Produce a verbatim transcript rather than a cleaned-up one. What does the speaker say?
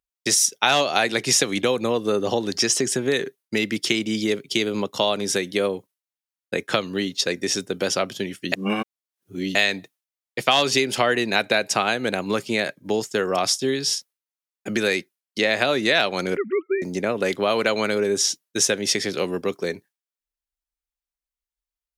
just I, I like you said, we don't know the, the whole logistics of it. Maybe K D gave gave him a call and he's like, "Yo, like come reach. Like this is the best opportunity for you." Mm-hmm. And if I was James Harden at that time and I'm looking at both their rosters, I'd be like, "Yeah, hell yeah, I want to go to Brooklyn." You know, like why would I want to go to this the seventy-sixers over Brooklyn?